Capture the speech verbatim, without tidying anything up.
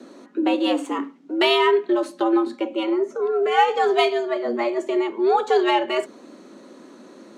belleza. Vean los tonos que tienen, son bellos, bellos, bellos, bellos. Tiene muchos verdes.